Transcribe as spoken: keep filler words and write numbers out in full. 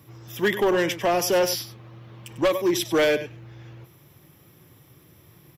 three quarter inch process, roughly spread